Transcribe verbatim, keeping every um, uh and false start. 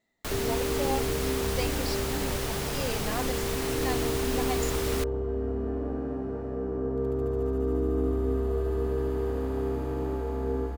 Heute denke ich, okay, na, das ist dann vielleicht.